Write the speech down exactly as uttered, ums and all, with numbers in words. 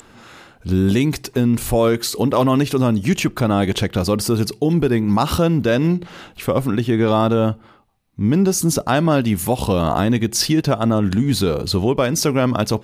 LinkedIn folgst und auch noch nicht unseren YouTube-Kanal gecheckt hast, solltest du das jetzt unbedingt machen, denn ich veröffentliche gerade mindestens einmal die Woche eine gezielte Analyse, sowohl bei Instagram als auch